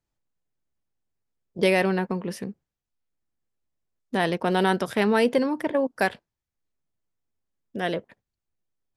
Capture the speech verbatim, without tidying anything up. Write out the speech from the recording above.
Llegar a una conclusión. Dale, cuando nos antojemos ahí tenemos que rebuscar. Dale.